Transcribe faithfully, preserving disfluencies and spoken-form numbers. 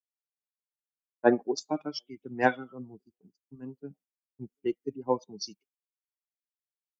Sein Großvater spielte mehrere Musikinstrumente und pflegte die Hausmusik.